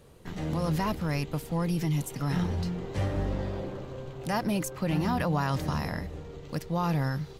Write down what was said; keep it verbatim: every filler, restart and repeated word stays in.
will evaporate before it even hits the ground. That makes putting out a wildfire with water